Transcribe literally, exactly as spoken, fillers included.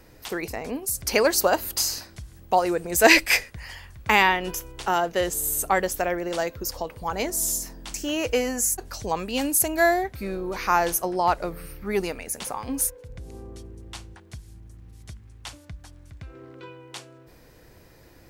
three things: Taylor Swift, Bollywood music, and uh, this artist that I really like who's called Juanes. He is a Colombian singer who has a lot of really amazing songs.